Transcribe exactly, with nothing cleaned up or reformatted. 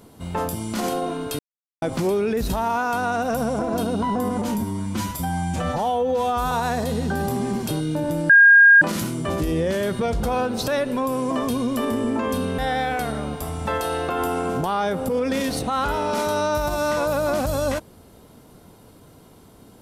I pull his heart how wide the ever constant moon air my foolish heart.